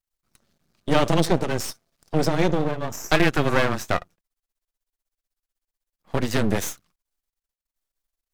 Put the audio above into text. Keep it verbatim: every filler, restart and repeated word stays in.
いや、楽しかったです。堀さん、ありがとうございます。ありがとうございました。堀潤です。